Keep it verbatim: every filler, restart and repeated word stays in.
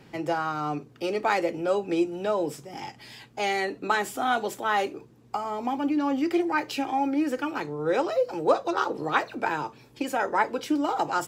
And um, anybody that knows me knows that. And my son was like, uh, Mama, you know, you can write your own music. I'm like, really? What will I write about? He's like, write what you love. I